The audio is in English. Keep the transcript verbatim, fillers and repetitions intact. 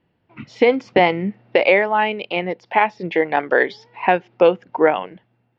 Since then, the airline and its passenger numbers have both grown.